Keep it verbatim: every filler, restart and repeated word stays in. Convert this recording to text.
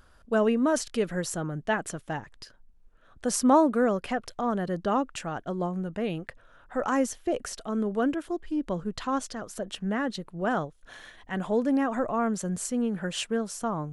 Well, we must give her some, that's a fact." The small girl kept on at a dog trot along the bank, her eyes fixed on the wonderful people who tossed out such magic wealth, and holding out her arms and singing her shrill song.